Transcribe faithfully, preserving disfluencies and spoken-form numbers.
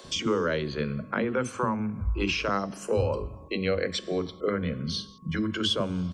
arising either from a sharp fall in your export earnings due to some